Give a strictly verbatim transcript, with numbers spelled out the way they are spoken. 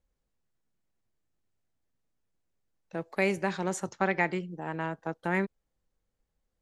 طب كويس، ده خلاص هتفرج عليه ده انا. طب تمام.